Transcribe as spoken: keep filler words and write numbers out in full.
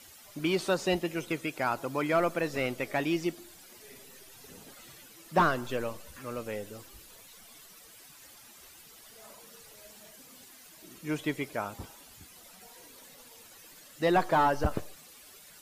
Bisso assente giustificato. Bogliolo presente. Calisi. D'Angelo. Non lo vedo. Giustificato. Della Casa.